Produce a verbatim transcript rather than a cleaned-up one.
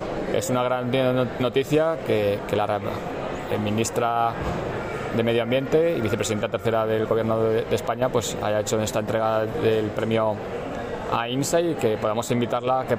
Es una gran noticia que, que la ministra de Medio Ambiente y vicepresidenta tercera del Gobierno de, de España pues haya hecho esta entrega del premio a INSA y que podamos invitarla a que